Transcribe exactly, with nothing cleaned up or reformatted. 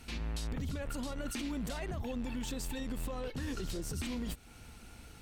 Bin ich mehr zu Hand als du in deiner Runde, du scheiß Pflegefall. Ich weiß, dass du mich